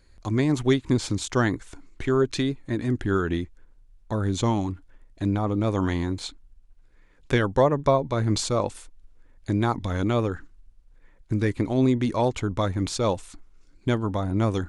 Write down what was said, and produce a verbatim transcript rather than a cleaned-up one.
A man's weakness and strength, purity and impurity, are his own, and not another man's. They are brought about by himself, and not by another, and they can only be altered by himself, never by another.